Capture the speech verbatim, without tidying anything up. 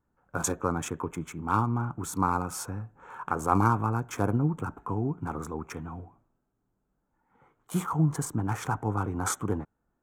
řekla naše kočičí máma, usmála se a zamávala černou tlapkou na rozloučenou. Tichounce jsme našlapovali na studené